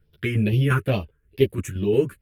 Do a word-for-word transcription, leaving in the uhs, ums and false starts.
یقین نہیں آتا کہ کچھ لوگ